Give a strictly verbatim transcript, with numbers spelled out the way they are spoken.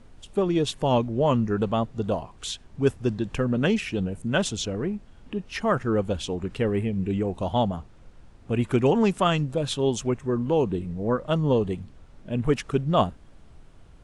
Phileas Fogg wandered about the docks, with the determination, if necessary, to charter a vessel to carry him to Yokohama. But he could only find vessels which were loading or unloading, and which could not